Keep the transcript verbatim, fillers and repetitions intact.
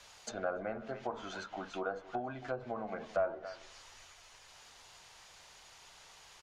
internacionalmente por sus esculturas públicas monumentales.